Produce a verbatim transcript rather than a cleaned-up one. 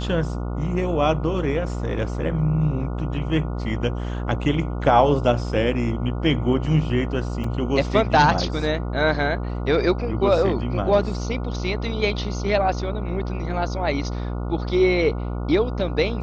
chance. E eu adorei a série. A série é muito divertida. Aquele caos da série me pegou de um jeito assim que eu gostei demais. É fantástico, demais. né? Uhum. Eu, eu, concordo, eu, eu concordo cem por cento e a gente se relaciona muito em relação a isso. Porque eu também